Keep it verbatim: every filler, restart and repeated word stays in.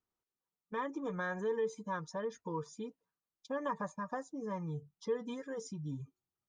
مردی به منزل رسید. همسرش پرسید: چرا نفس نفس میزنی؟ چرا دیر رسیدی؟